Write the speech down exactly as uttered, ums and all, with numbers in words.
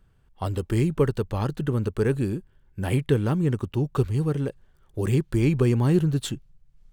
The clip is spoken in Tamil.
அந்த பேய் படத்த பார்த்துட்டு வந்த பிறகு நைட்டெல்லாம் எனக்கு தூக்கமே வரல, ஒரே பேய் பயமா இருந்துச்சு.